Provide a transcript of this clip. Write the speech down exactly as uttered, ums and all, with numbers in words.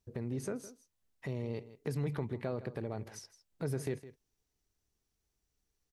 independizas, eh, es muy complicado que te levantes. Es decir,